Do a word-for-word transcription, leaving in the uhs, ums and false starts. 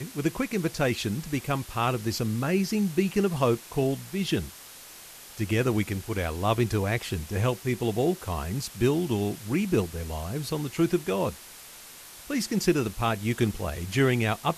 with a quick invitation to become part of this amazing beacon of hope called Vision. Together we can put our love into action to help people of all kinds build or rebuild their lives on the truth of God. Please consider the part you can play during our upcoming